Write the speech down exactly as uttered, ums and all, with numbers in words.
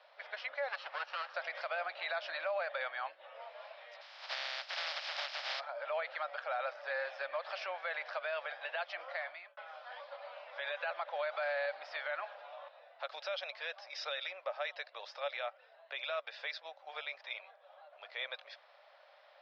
מפגשים כאלה שבו אפשר קצת להתחבר עם הקהילה שאני לא רואה ביום יום. לא רואה כמעט בכלל, אז זה, זה מאוד חשוב להתחבר ולדעת שהם קיימים ולדעת מה קורה מסביבנו. הקבוצה שנקראת ישראלים בהייטק באוסטרליה פעילה בפייסבוק ובלינקדאין ומקיימת מפגשים